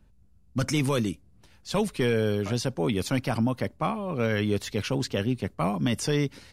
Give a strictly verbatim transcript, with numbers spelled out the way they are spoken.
va te les voler. Sauf que, je sais pas, y a-tu un karma quelque part? Euh, y a-tu quelque chose qui arrive quelque part? Mais tu sais,